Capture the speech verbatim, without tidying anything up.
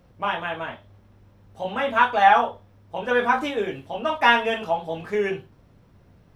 ไม่ไม่ไม่ผมไม่พักแล้วผมจะไปพักที่อื่นผมต้องการเงินของผมคืน